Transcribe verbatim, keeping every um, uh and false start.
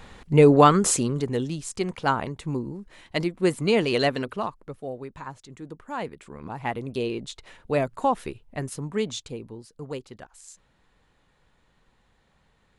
No one seemed in the least inclined to move, and it was nearly eleven o'clock before we passed into the private room I had engaged, where coffee and some bridge tables awaited us.